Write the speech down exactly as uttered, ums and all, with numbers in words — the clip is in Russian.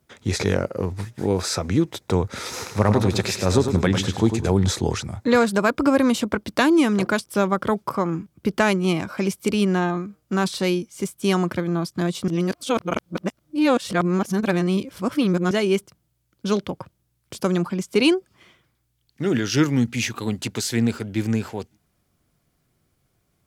Если собьют, то вырабатывать окислитель азота на больничной койке довольно сложно. Лёш, давай поговорим еще про питание. Мне кажется, вокруг питания холестерина нашей системы кровеносной очень длинная. Есть желток. Что в нем холестерин? Ну или жирную пищу какую-нибудь типа свиных отбивных. Вот.